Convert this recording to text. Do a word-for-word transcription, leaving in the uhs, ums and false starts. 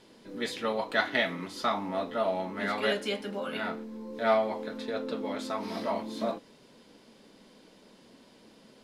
Vi skulle åka hem samma dag. Men vi skulle jag vet, till Göteborg. Ja, jag åker till Göteborg samma dag. Så att